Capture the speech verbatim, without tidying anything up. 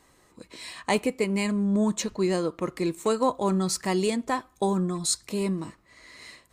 Hay que tener mucho cuidado porque el fuego o nos calienta o nos quema.